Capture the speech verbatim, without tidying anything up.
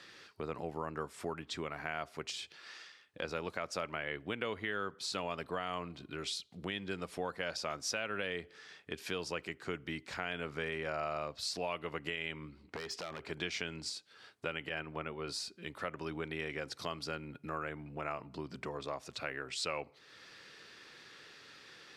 with an over-under forty-two and a half, which, as I look outside my window here, snow on the ground, there's wind in the forecast on Saturday. It feels like it could be kind of a uh, slog of a game based on the conditions. Then again, when it was incredibly windy against Clemson, Notre Dame went out and blew the doors off the Tigers. So